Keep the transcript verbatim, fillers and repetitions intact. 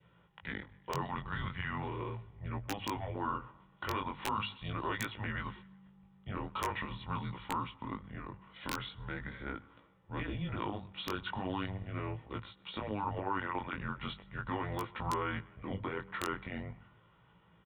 game. I would agree with you. Uh, you know, both of them were kind of the first. You know, I guess maybe the, you know, Contra is really the first, but you know, first mega hit. Right. Yeah, you know, side-scrolling. You know, it's similar to Mario in that you're just you're going left to right, no backtracking.